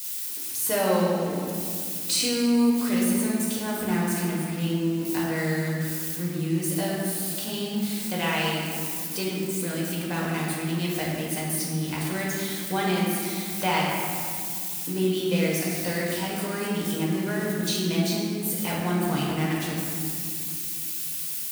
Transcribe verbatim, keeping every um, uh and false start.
So two criticisms came up when I was kind of reading other reviews of Cain that I didn't really think about when I was reading it, but it made sense to me afterwards. One is that maybe there's a third category, the ambivert, which he mentions at one point, and I'm not sure